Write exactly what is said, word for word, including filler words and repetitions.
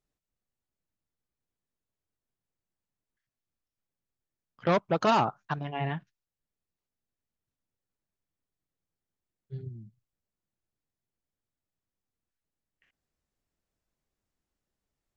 ครบแล้วก็ทำยังไงนะอืม